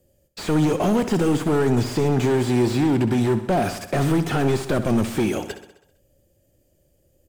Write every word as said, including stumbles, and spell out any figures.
So you owe it to those wearing the same jersey as you to be your best every time you step on the field.